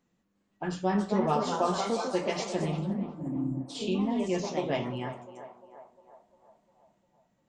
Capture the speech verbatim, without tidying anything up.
Es van trobar els fòssils d'aquest animal a Xina i Eslovènia.